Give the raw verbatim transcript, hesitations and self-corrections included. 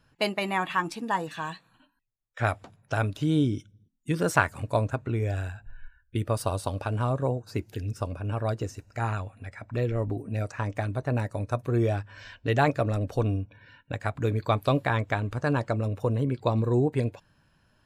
เป็นไปแนวทางเช่นไรคะครับตามที่ยุทธศาสตร์ของกองทัพเรือปีพ.ศ. สองพันห้าร้อยหกสิบ ถึง สองพันห้าร้อยเจ็ดสิบเก้า นะครับได้ระบุแนวทางการพัฒนากองทัพเรือในด้านกำลังพลนะครับโดยมีความต้องการการพัฒนากำลังพลให้มีความรู้เพียงพอ